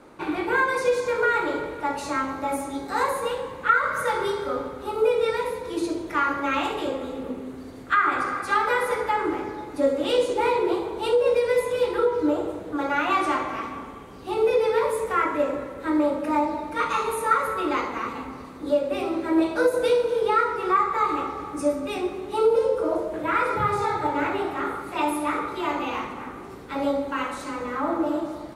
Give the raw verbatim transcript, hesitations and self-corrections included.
विभा वशिष्ठ माने कक्षा दसवीं अ से आप सभी को हिंदी दिवस की शुभकामनाएं देती हूँ। आज चौदह सितंबर जो देश भर में हिंदी दिवस के रूप में मनाया जाता है। हिंदी दिवस का दिन हमें गर्व का एहसास दिलाता है। ये दिन हमें उस दिन की याद दिलाता है जिस दिन हिंदी को राजभाषा बनाने का फैसला किया गया था। अनेक पाठशालाओं में